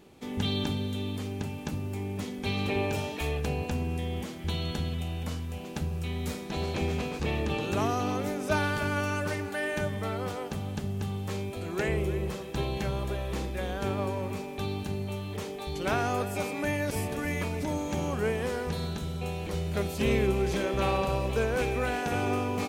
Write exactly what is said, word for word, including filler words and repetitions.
Confusion on the ground.